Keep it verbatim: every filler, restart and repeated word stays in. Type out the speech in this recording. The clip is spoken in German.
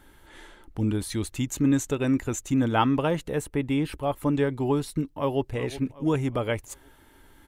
Bundesjustizministerin Christine Lambrecht, S P D, sprach von der größten europäischen Urheberrechts-